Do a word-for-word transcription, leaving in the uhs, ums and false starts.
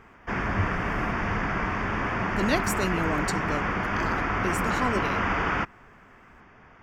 The next thing you'll want to look at is the holiday.